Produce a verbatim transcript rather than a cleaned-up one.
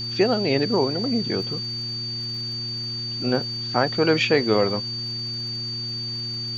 Fiyana'nın yeni bir oyunu mu geliyordu? Ne? Sanki öyle bir şey gördüm.